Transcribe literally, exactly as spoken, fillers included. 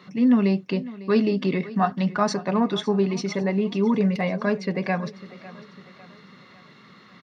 linnuliiki või liigirühma ning kaasata loodushuvilisi selle liigi uurimise ja kaitsetegevust.